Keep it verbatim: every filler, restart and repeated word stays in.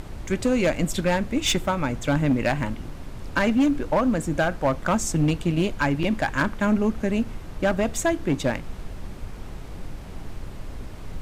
Twitter या Instagram पे शिफा माइत्रा है मेरा हैंडल। आईवीएम पे और मज़ेदार पॉडकास्ट सुनने के लिए आईवीएम का ऐप डाउनलोड करें या वेबसाइट पे जाएं।